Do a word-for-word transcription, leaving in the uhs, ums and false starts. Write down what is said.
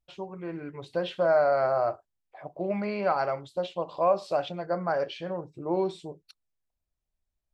شغل المستشفى الحكومي على مستشفى الخاص عشان اجمع قرشين والفلوس و...